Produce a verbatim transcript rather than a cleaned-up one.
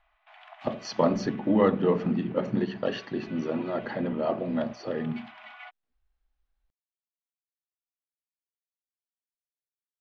Ab zwanzig Uhr dürfen die öffentlich-rechtlichen Sender keine Werbung mehr zeigen.